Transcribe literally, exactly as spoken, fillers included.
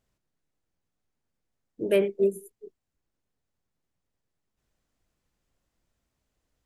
Bellissimo.